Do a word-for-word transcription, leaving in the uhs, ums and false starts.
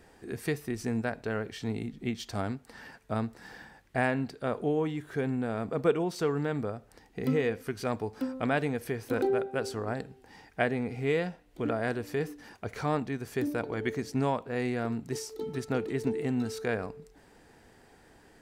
The fifth is in that direction e each time. Um, and uh, or you can, uh, but also remember, here, for example, I'm adding a fifth, that, that, that's all right. Adding it here, would I add a fifth? I can't do the fifth that way because it's not a, um, this, this note isn't in the scale.